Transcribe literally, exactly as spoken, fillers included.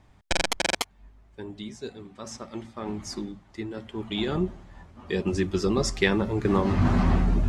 Wenn diese im Wasser anfangen zu denaturieren, werden sie besonders gerne angenommen.